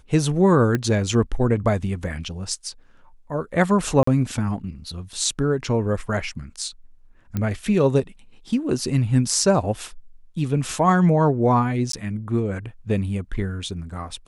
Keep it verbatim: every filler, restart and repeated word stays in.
His words, as reported by the evangelists, are ever-flowing fountains of spiritual refreshments, and I feel that he was in himself even far more wise and good than he appears in the Gospels.